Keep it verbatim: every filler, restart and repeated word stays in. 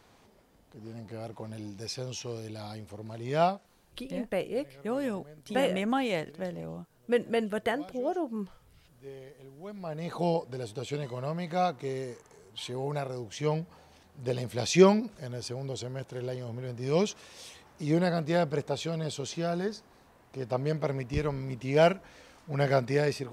que tienen que ver con el descenso de la informalidad. Giv en bag, ikke? Jo, jo. De er med mig i alt, hvad jeg laver. Men, men hvordan bruger du dem? El buen manejo de la situación económica que llevó a una reducción de la inflación en el segundo semestre del año dos mil veintidós y de una cantidad de prestaciones sociales que también permitieron mitigar una cantidad de circunstancias.